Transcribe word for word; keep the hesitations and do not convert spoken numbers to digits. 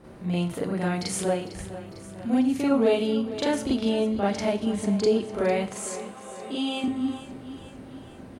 means that we're going to sleep. And when you feel ready, just begin by taking some deep breaths in